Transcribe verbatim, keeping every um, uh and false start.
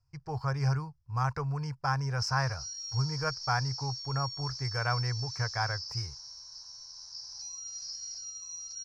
यी पोखरीहरू माटोमुनि पानी रसाएर भूमिगत पानीको पुनःपूर्ति गराउने मुख्य कारक थिए।